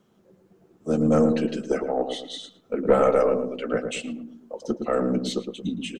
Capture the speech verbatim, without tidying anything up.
They mounted their horses and rode out in the direction of the pyramids of Egypt.